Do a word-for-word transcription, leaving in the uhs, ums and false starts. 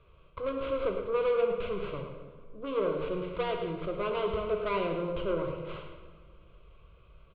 Glimpses of glitter and tinsel, wheels and fragments of unidentifiable toys.